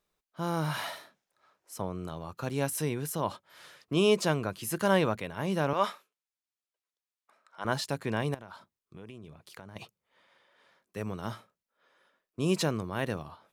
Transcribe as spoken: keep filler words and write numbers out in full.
はあ、そんなわかりやすい嘘、兄ちゃんが気づかないわけないだろ。話したくないなら無理には聞かない。でもな、兄ちゃんの前では